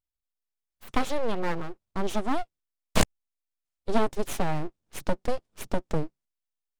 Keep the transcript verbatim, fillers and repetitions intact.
Скажи мне, мама, он живой? Я отвечаю, что ты, что ты.